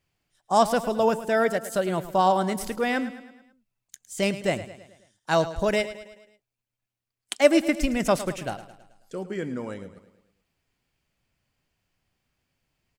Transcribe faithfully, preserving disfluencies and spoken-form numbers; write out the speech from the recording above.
Also for lower thirds that you know follow on Instagram, same thing. I will put it every fifteen minutes. I'll switch it up. Don't be annoying about it.